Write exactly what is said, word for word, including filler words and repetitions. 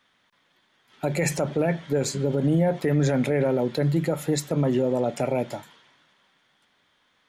Aquest aplec esdevenia temps enrere l'autèntica festa major de la terreta.